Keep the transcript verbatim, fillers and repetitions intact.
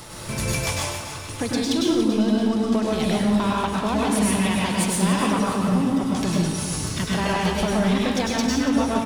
ប្រជាជនមួយម៉ឺនបួនពាន់នាក់រងផលប៉ះពាល់ដោយសារការដាច់សេវារបស់ក្រុមហ៊ុនកុំព្យូទ័រអត្រារ៉ាឌីហ្វូរ៉ាប្រចាំឆ្នាំរបស់